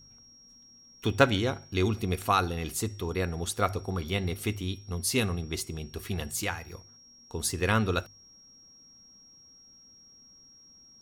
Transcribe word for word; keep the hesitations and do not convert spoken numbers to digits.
Tuttavia, le ultime falle nel settore hanno mostrato come gli N F T non siano un investimento finanziario, considerando la